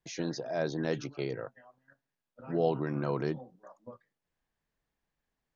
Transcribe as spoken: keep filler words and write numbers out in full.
as an educator, Waldron noted.